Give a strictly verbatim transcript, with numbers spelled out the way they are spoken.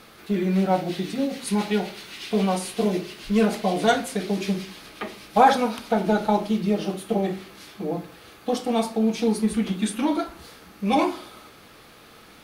те или иные работы делал, посмотрел, что у нас строй не расползается. Это очень важно, когда колки держат строй. Вот. То, что у нас получилось, не судите строго, но